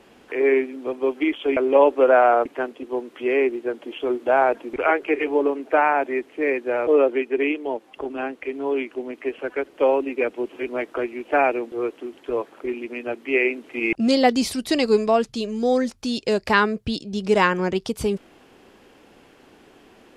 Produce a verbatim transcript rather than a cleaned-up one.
E ho visto all'opera tanti pompieri, tanti soldati, anche dei volontari, eccetera. Ora vedremo come anche noi, come Chiesa Cattolica, potremo ecco, aiutare soprattutto quelli meno abbienti. Nella distruzione coinvolti molti eh, campi di grano, una ricchezza in